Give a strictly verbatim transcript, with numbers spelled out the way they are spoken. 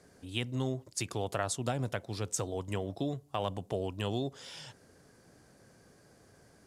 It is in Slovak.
jednu cyklotrasu, dajme takú, že celodňovku alebo poldňovú,